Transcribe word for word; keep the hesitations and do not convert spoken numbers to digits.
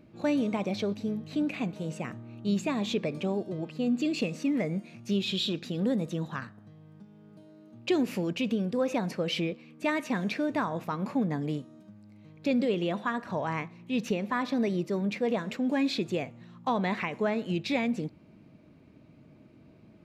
欢迎大家收听《听看天下》，以下是本周五篇精选新闻及时事评论的精华。政府制定多项措施，加强车道防控能力。针对莲花口岸日前发生的一宗车辆冲关事件，澳门海关与治安警